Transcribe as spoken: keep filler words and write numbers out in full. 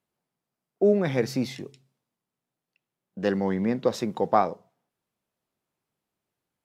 un ejercicio del movimiento asincopado